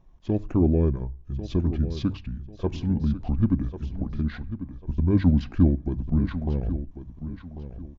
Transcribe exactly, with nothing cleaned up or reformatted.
South Carolina, in seventeen sixty, absolutely prohibited importation, but the measure was killed by the British Crown.